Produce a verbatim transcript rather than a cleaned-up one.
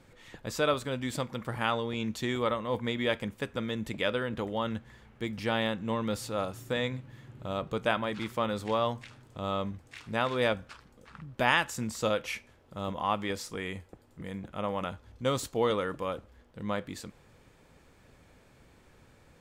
I said I was going to do something for Halloween too. I don't know if maybe I can fit them in together into one big giant enormous uh, thing, uh, but that might be fun as well. Um, now that we have bats and such, um, obviously, I mean, I don't want to, no spoiler, but there might be some